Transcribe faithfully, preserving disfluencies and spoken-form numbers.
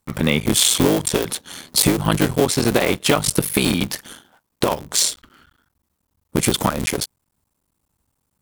company who slaughtered two hundred horses a day just to feed dogs, which was quite interesting.